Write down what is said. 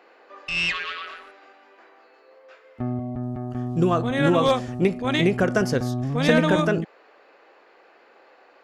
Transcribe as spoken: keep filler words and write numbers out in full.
నువ్వు నేను కడతాను సార్, నేను కడతాను.